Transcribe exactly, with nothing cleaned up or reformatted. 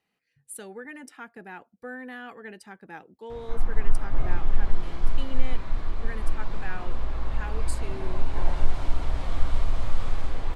So we're going to talk about burnout. We're going to talk about goals. We're going to talk about how to maintain it. We're going to talk about how to